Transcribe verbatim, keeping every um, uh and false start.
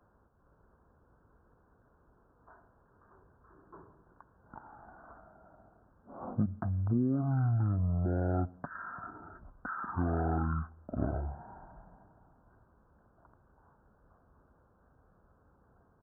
Футбольный матч «Чайка».